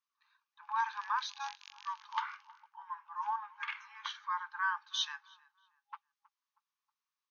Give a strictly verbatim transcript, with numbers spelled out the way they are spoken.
De boargemaster ropt op om in brânende kies foar it raam te setten.